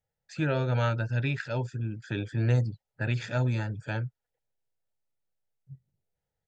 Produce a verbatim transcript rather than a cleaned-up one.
كتير أوي يا جماعة، ده تاريخ أوي في ال... في, ال... في النادي، تاريخ أوي يعني، فاهم.